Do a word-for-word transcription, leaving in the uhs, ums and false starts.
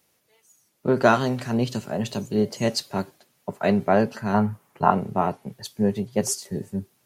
Bulgarien kann nicht auf einen Stabilitätspakt, auf einen Balkanplan warten, es benötigt jetzt Hilfe.